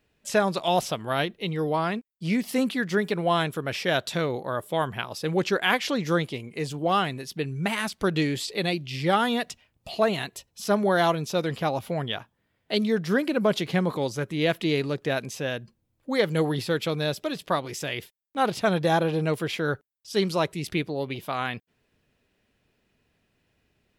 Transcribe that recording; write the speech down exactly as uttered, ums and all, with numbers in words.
Sounds awesome, right? In your wine? You think you're drinking wine from a chateau or a farmhouse, and what you're actually drinking is wine that's been mass-produced in a giant plant somewhere out in Southern California. And you're drinking a bunch of chemicals that the F D A looked at and said, we have no research on this, but it's probably safe. Not a ton of data to know for sure. Seems like these people will be fine.